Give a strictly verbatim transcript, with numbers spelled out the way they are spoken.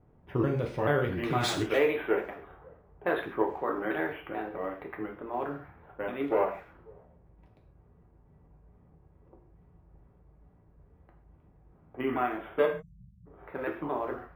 To ring the fire increase. eighty seconds. Pest control coordinator, stand by to commit the motor. Stand by. T minus seven. Commit the motor.